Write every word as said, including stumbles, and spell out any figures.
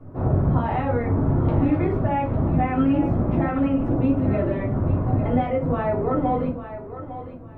However, we respect families traveling to be together, and that is why we're holding